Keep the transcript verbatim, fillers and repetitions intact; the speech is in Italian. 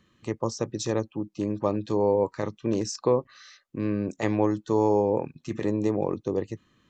che possa piacere a tutti in quanto cartunesco, mm, è molto, ti prende molto perché